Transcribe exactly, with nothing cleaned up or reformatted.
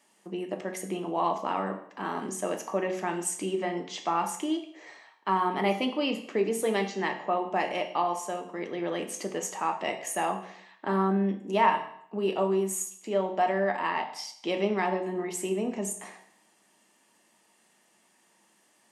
Be The Perks of Being a Wallflower. Um, so it's quoted from Stephen Chbosky. Um, and I think we've previously mentioned that quote, but it also greatly relates to this topic. So um, yeah, we always feel better at giving rather than receiving, because